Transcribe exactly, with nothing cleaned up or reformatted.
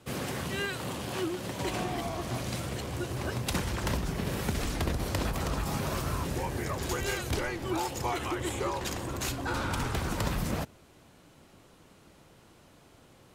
Want me to win this thing all by myself?